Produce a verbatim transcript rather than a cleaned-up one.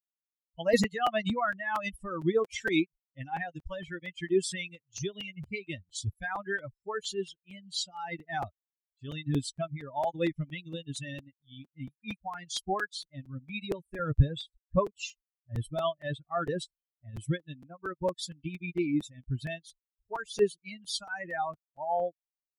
Well, ladies and gentlemen, you are now in for a real treat, and I have the pleasure of introducing Jillian Higgins, the founder of Horses Inside Out. Jillian, who's come here all the way from England, is an equine sports and remedial therapist, coach, as well as artist, and has written a number of books and D V Ds and presents Horses Inside Out all